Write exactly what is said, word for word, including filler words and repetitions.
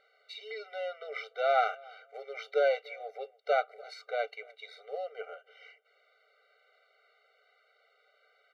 Сильная нужда вынуждает его вот так выскакивать из номера